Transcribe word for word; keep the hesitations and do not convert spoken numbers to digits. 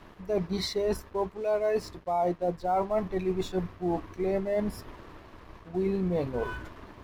The dishes, popularized by the German television cook Clemens Wilmenrod.